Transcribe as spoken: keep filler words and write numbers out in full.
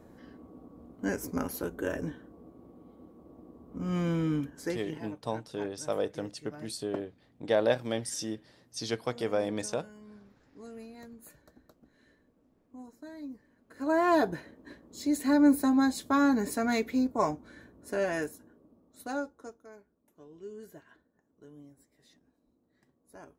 That smells so good. Mm, une tante, euh, ça va être un petit peu plus euh, galère, même si, si je crois qu'elle va aimer ça. Collab! She's having so much fun and so many people. So it's Slow Cooker Palooza at Luann's Kitchen. So